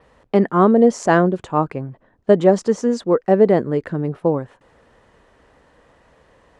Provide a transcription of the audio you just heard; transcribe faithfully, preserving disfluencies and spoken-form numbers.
An ominous sound of talking. The justices were evidently coming forth.